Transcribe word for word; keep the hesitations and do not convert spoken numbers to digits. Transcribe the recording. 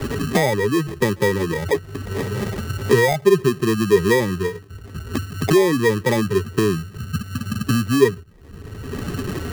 Sábado, Pantanal. Eu prefeito de Berlândia. Quando entrar em prefeito, dizia